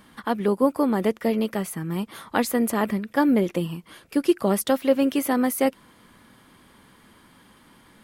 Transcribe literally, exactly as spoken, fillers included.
अब लोगों को मदद करने का समय और संसाधन कम मिलते हैं क्योंकि कॉस्ट ऑफ लिविंग की समस्या